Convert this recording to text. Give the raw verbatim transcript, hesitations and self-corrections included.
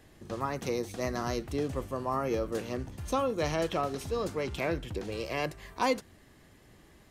For my taste, then I do prefer Mario over him. Sonic the Hedgehog is still a great character to me, and I